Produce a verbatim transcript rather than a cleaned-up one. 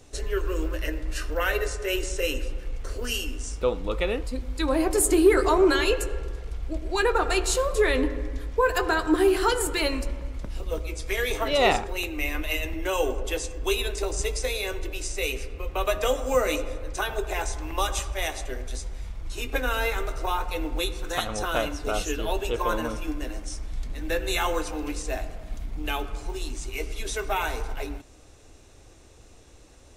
in your room and try to stay safe, please. Don't look at it? Do, do I have to stay here all night? What about my children? What about my husband? Look, it's very hard yeah. to explain, ma'am, and no, just wait until six A M to be safe. But, but, but don't worry, the time will pass much faster. Just keep an eye on the clock and wait for that time. time. They should all be gone in a few minutes, and then the hours will reset. Now, please, if you survive, I...